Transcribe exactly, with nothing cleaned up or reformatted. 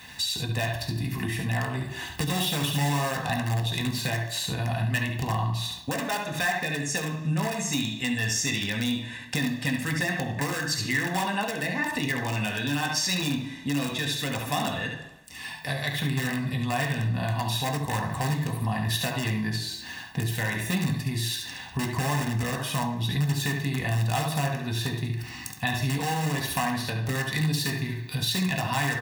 adapted evolutionarily, but also smaller animals, insects, uh, and many plants. What about the fact that it's so noisy in this city? I mean, can, can for example, birds hear one another? They have to hear one another. They're not singing, you know, just for the fun of it. Actually, here in, in Leiden, uh, Hans Swaddekoor, a colleague of mine, is studying this this very thing, and he's recording bird songs in the city and outside of the city, and he always finds that birds in the city uh, sing at a higher